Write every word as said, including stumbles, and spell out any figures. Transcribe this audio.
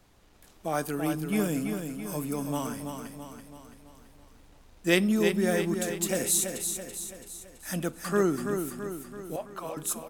by the renewing of your mind. Then you will be able to test and approve what God's